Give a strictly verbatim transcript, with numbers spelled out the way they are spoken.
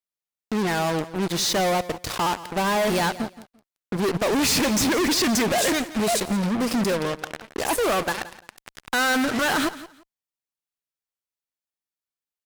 you know, we just show up and talk vibe. Yep. We, but we should do, we should do better. we, should, we can do a little better. Yeah, a little better. Um, but